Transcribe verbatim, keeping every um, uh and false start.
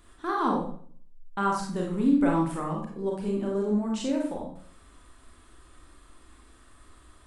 How? asked the green-brown frog, looking a little more cheerful.